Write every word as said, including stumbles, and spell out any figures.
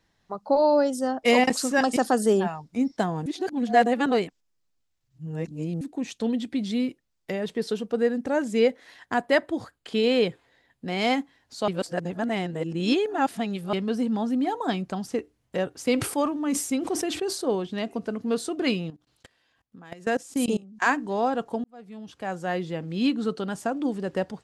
Uma coisa? Ou costuma- Essa, como é que você vai fazer? então, então, a vista da da Revendoia. Ninguém tem costume de pedir eh, as pessoas para poderem trazer, até porque, né, só a cidade da Rivanela, ali, minha família, meus irmãos e minha mãe, então se- eh, sempre foram umas cinco ou seis pessoas, né, contando com meu sobrinho. Mas assim, Sim. agora, como vai vir uns casais de amigos, eu tô nessa dúvida, até